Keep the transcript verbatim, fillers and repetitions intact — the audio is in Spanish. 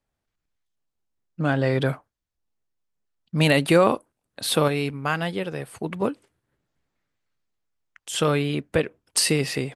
Me alegro. Mira, yo soy manager de fútbol. Soy, per- sí, sí,